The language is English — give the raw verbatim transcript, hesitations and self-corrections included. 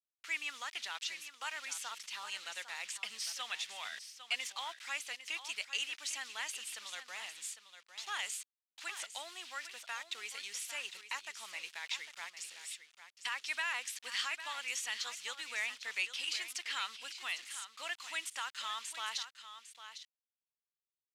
Premium luggage options, Premium buttery luggage soft options, Italian leather bags, Italian and leather so much more. So much and is all priced at fifty to eighty percent less than similar brands. Plus, Quince only works with factories that use safe and ethical manufacturing practices. Pack your bags with high-quality essentials you'll be wearing for vacations to come with Quince. Go to quince dot com slash